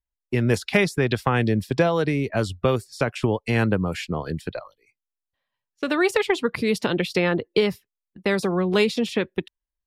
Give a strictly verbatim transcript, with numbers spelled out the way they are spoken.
In this case, they defined infidelity as both sexual and emotional infidelity. So the researchers were curious to understand if there's a relationship between